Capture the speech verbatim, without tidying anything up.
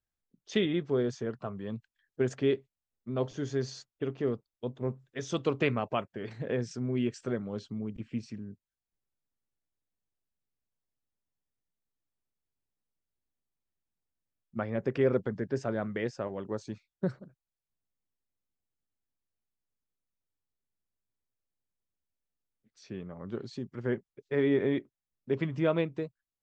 Sí, puede ser también. Pero es que Noxus es, creo que ot- otro, es otro tema aparte. Es muy extremo, es muy difícil. Imagínate que de repente te sale Ambesa o algo así. Sí, no, yo sí prefiero, eh, eh, definitivamente.